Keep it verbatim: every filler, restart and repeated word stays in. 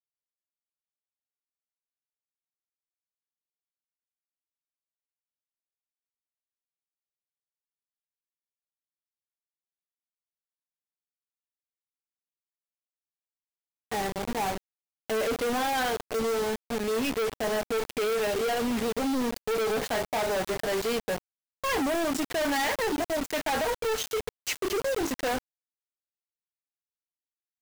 É verdade. Eu tenho uma, uma amiga que ela é roqueira e ela me julga muito por eu gostar de pagode, acredita? É música, né? É música, cada um gosta de tipo de música.